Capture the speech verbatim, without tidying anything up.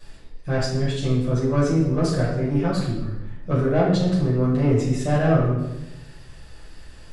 asked Nurse Jane Fuzzy Wuzzy, the muskrat lady housekeeper, of the rabbit gentleman one day as he sat out in